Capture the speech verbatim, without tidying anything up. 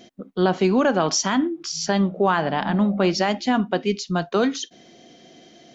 La figura del sant s'enquadra en un paisatge amb petits matolls.